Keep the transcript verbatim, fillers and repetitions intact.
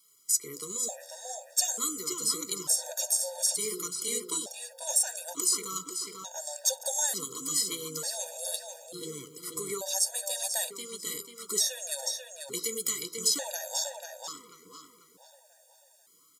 ですけれども、なんで私が今活動をしているかっていうと、まさに私が私があのちょっと前の私のように副業を始めてみたい、副収入を得てみたい、将来は